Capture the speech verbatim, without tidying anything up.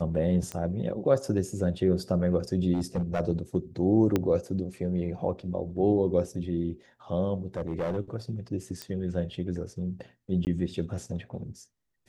também, sabe? Eu gosto desses antigos também, gosto de Exterminador do Futuro, gosto do filme Rock Balboa, gosto de Rambo, tá ligado? Eu gosto muito desses filmes antigos, assim, me diverti bastante com isso.